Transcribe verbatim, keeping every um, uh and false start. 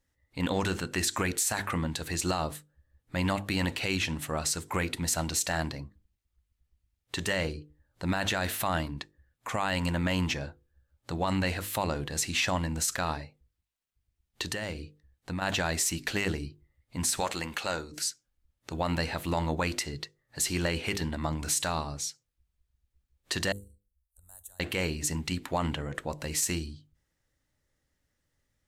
in order that this great sacrament of his love may not be an occasion for us of great misunderstanding. Today the Magi find, crying in a manger, the one they have followed as he shone in the sky. Today the Magi see clearly, in swaddling clothes, the one they have long awaited as he lay hidden among the stars. Today the Magi gaze in deep wonder at what they see.